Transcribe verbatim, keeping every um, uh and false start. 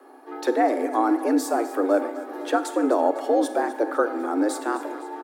Today on Insight for Living, Chuck Swindoll pulls back the curtain on this topic.